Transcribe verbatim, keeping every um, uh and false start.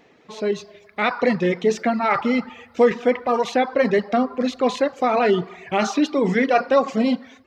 Vocês aprender, que esse canal aqui foi feito para você aprender. Então, por isso que eu sempre falo aí, assista o vídeo até o fim,